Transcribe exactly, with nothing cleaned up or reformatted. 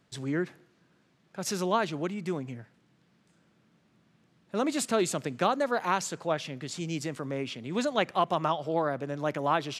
It's weird. God says, Elijah, what are you doing here? And let me just tell you something. God never asks a question because he needs information. He wasn't like up on Mount Horeb and then like Elijah